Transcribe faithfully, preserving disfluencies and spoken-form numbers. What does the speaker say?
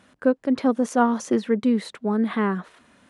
Cook until the sauce is reduced one half.